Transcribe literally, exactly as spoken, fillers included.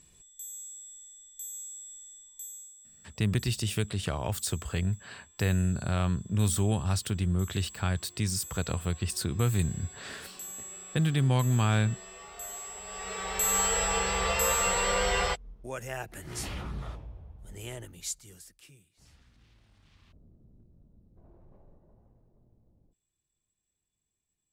Den bitte ich dich wirklich auch aufzubringen, denn ähm, nur so hast du die Möglichkeit, dieses Brett auch wirklich zu überwinden. Wenn du dir morgen mal What happens when the enemy steals the keys?